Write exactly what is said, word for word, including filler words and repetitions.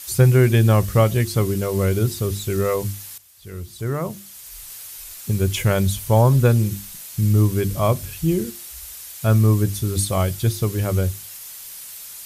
center it in our project so we know where it is. So zero, zero, zero. In the transform, then move it up here and move it to the side, just so we have a